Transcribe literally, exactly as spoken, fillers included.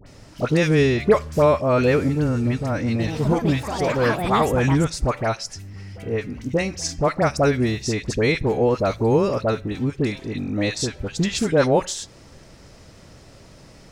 Og det har vi gjort for at lave intet mindre end en forhåbentlig stort brag af nyhedspodcast. I dagens podcast der vil vi se tilbage på året, der er gået, og der vil blive uddelt en masse prestigefyldte awards.